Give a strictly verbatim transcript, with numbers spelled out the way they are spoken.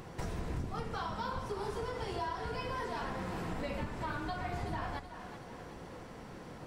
और पापा सुबह सुबह तैयार हो गए, कहाँ जा रहे हैं? बेटा काम का प्रेशर ज्यादा है।